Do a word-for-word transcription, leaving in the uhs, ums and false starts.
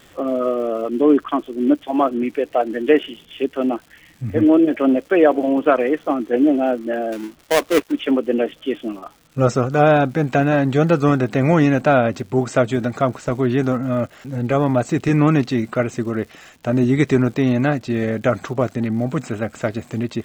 어 노이 칸스는 정말 미베다 렌데시 시토나 행원에 전에 빼야봉사를 했던 전에가 어때 kuchimoden 시키스나 그래서 나 벤타나 존다 존데 땡고이나 다지 복사주던 감사고 예도 드라마 시티 노네지 카르시고레 단에 이게 되노 때나 제 단투바테니 몸부터 사사제테니지